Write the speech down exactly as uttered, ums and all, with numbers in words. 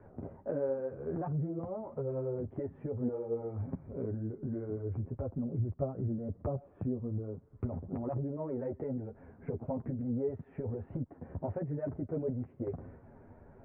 Euh, L'argument euh, qui est sur le, le, le je ne sais pas, non, il n'est pas, il n'est pas sur le plan. Non, l'argument, il a été, je crois, publié sur le site. En fait, je l'ai un petit peu modifié.